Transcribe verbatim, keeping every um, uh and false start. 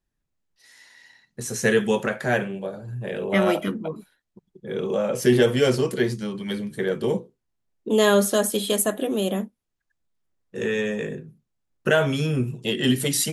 Essa série é boa pra caramba. É Ela, muito bom. ela... Você já viu as outras do, do mesmo criador? Não, eu só assisti essa primeira. É... Pra mim, e- ele fez